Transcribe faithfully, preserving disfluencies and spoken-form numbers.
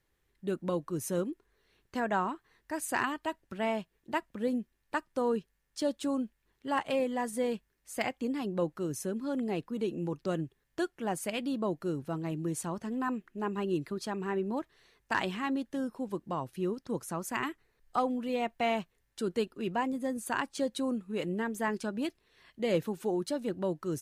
được bầu cử sớm. Theo đó, các xã Đắc Bre, Đắc Rinh, Đắc Tôi, Chơ Chun, La E La Dê sẽ tiến hành bầu cử sớm hơn ngày quy định một tuần, tức là sẽ đi bầu cử vào ngày mười sáu tháng năm năm hai nghìn không trăm hai mươi mốt tại hai mươi tư khu vực bỏ phiếu thuộc sáu xã. Ông Rie Pe, Chủ tịch Ủy ban Nhân dân xã Chơ Chun, huyện Nam Giang cho biết, để phục vụ cho việc bầu cử